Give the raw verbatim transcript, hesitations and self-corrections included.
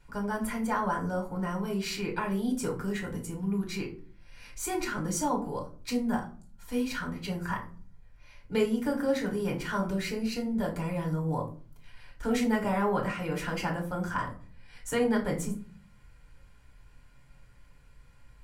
刚刚参加完了湖南卫视二零一九歌手的节目录制，现场的效果真的非常的震撼，每一个歌手的演唱都深深的感染了我，同时呢，感染我的还有长沙的风寒，所以呢，本期